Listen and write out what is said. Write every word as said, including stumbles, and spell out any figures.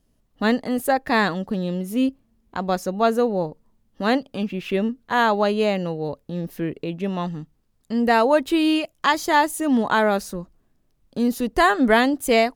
Wɔn nsa kaa nkonimdie abɔsobɔde wɔ wɔn nhwehwɛmu a wɔyɛɛ no wɔ mfiri-adwuma ho. Ndaawɔtwe yi ahyɛase mu ara so, nsutaa mmeranteɛ